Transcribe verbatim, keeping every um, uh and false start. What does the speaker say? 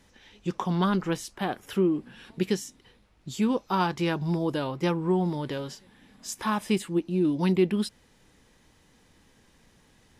You command respect through, because you are their model, their role models. Start it with you. When they do